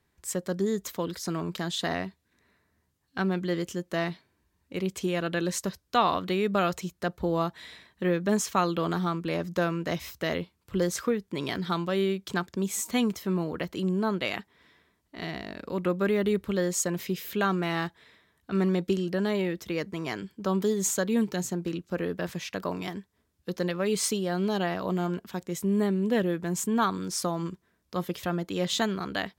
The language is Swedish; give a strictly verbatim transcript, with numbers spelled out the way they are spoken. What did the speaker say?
sätta dit folk som de kanske ja, men blivit lite irriterade eller stötta av. Det är ju bara att titta på Rubens fall då när han blev dömd efter polisskjutningen. Han var ju knappt misstänkt för mordet innan det. Eh, och då började ju polisen fiffla med, ja, men med bilderna i utredningen. De visade ju inte ens en bild på Ruben första gången. Utan det var ju senare och när de faktiskt nämnde Rubens namn som de fick fram ett erkännande.